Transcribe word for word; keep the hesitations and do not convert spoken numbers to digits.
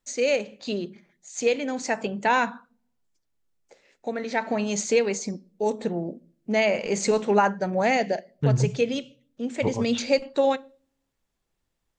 ser que, se ele não se atentar, como ele já conheceu esse outro, né, esse outro lado da moeda, pode ser Uhum. que ele, infelizmente, Volte. retorne